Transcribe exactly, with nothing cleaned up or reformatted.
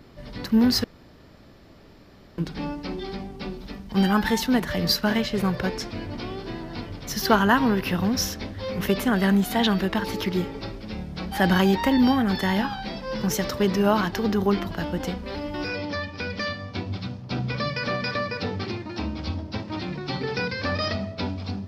Tout le monde se... On a l'impression d'être à une soirée chez un pote. Ce soir-là, en l'occurrence, on fêtait un vernissage un peu particulier. Ça braillait tellement à l'intérieur qu'on s'y retrouvait dehors à tour de rôle pour papoter.